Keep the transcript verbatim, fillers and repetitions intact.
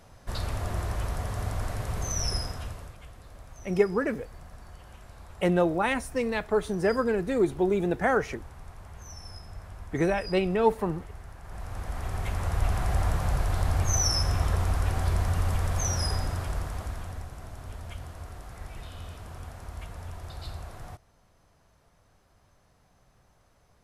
and get rid of it. And the last thing that person's ever going to do is believe in the parachute. Because that, they know from